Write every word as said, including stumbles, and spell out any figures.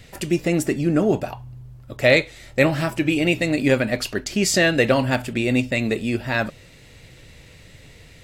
to be things that you know about, okay? They don't have to be anything that you have an expertise in. They don't have to be anything that you have